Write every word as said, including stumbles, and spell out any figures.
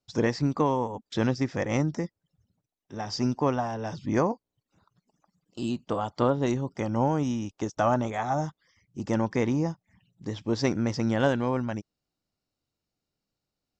tres, cinco opciones diferentes. Las cinco la- las vio y to- a todas le dijo que no y que estaba negada y que no quería. Después se- me señala de nuevo el manicomio.